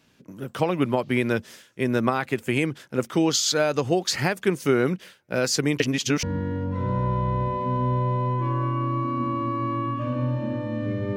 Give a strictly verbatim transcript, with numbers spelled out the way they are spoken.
Collingwood might be in the in the market for him. And, of course, uh, the Hawks have confirmed uh, some interest.